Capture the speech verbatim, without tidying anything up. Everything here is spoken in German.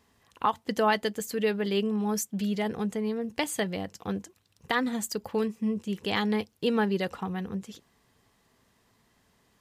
auch bedeutet, dass du dir überlegen musst, wie dein Unternehmen besser wird. Und dann hast du Kunden, die gerne immer wieder kommen und dich